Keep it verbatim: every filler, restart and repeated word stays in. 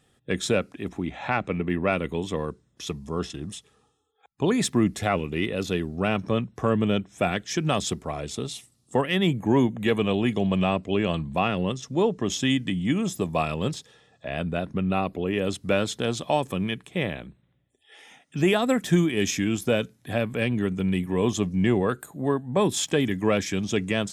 except if we happen to be radicals or subversives. Police brutality as a rampant, permanent fact should not surprise us, for any group given a legal monopoly on violence will proceed to use the violence and that monopoly as best as often it can. The other two issues that have angered the Negroes of Newark were both state aggressions against